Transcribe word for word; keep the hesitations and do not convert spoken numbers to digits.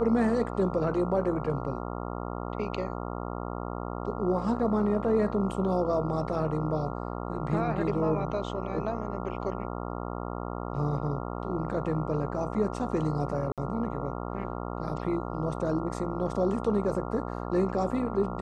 में है एक टेम्पल, हडिम्बा देवी टेम्पल, ठीक है। तो वहाँ का मान्यता यह तुम सुना होगा, माता हडिम्बा, हाँ हडिम्बा माता सुना है ना मैंने, बिल्कुल। हाँ हाँ, तो उनका टेम्पल है, काफी अच्छा फीलिंग आता है वहाँ जाने के बाद, काफी नॉस्टैल्जिक, नॉस्टैल्जिक तो नहीं कह सकते लेकिन काफी